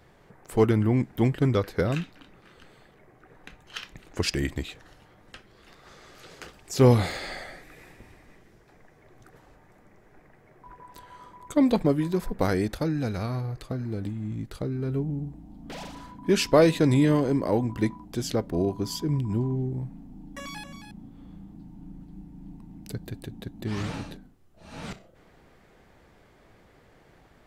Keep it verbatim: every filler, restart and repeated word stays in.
Vor den dunklen Laternen? Verstehe ich nicht. So. Komm doch mal wieder vorbei. Tralala, tralali, tralalo. Wir speichern hier im Augenblick des Labores im Nu.